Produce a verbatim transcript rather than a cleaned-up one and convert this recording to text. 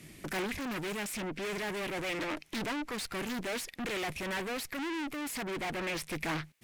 Localiza maderas en piedra de rodeno y bancos corridos relacionados con una intensa vida doméstica.